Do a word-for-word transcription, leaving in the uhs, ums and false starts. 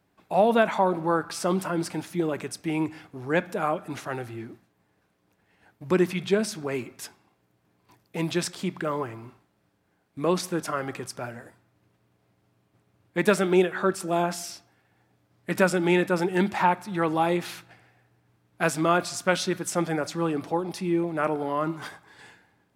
All that hard work sometimes can feel like it's being ripped out in front of you. But if you just wait and just keep going, most of the time it gets better. It doesn't mean it hurts less. It doesn't mean it doesn't impact your life as much, especially if it's something that's really important to you, not a lawn.